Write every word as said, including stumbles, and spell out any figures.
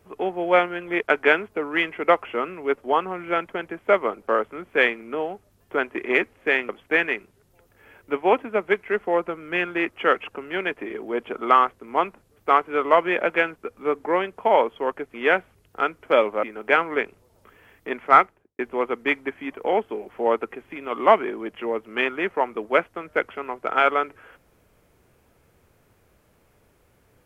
was overwhelmingly against the reintroduction, with one hundred twenty-seven persons saying no, twenty-eight saying abstaining. The vote is a victory for the mainly church community, which last month started a lobby against the growing calls for yes and twelve casino gambling. In fact, it was a big defeat also for the casino lobby, which was mainly from the western section of the island